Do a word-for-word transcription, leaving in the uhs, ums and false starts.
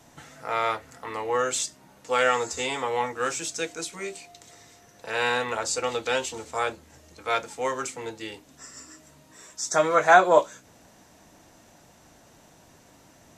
Uh, I'm the worst player on the team. I won grocery stick this week, and I sit on the bench and divide, divide the forwards from the D. So tell me what happened. Well,